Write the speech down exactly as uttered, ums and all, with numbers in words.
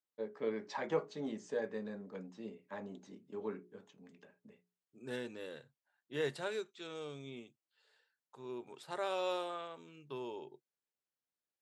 그 그 자격증이 있어야 되는 건지 아닌지 요걸 여쭙니다. 네. 네네. 예 자격증이 그 뭐 사람도